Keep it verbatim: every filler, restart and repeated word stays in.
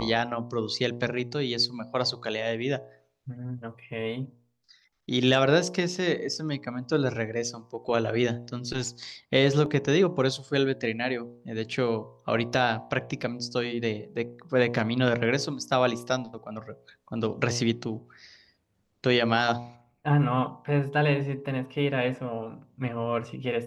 ya no producía el perrito y eso mejora su calidad de vida. Mm, ok. Y la verdad es que ese, ese medicamento les regresa un poco a la vida. Entonces, es lo que te digo, por eso fui al veterinario. Eh, De hecho, ahorita prácticamente estoy de, de, de camino de regreso. Me estaba listando cuando, re- cuando recibí tu, tu llamada. Ah, no, pues dale, si tenés que ir a eso, mejor si quieres